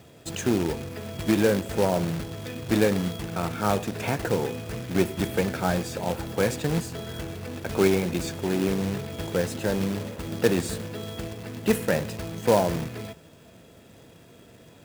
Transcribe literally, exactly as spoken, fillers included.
True. We learn from we learn uh, how to tackle with different kinds of questions, agreeing, disagreeing question that is different from